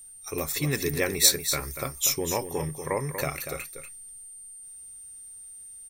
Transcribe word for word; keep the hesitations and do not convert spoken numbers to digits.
Alla fine degli anni settanta suonò con Ron Carter.